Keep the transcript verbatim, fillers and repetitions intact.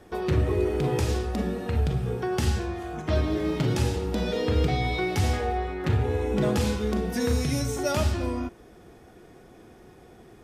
Don't give it to yourself.